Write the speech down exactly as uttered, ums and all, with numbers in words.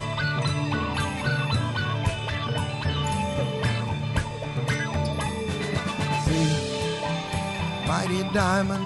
See, mighty diamond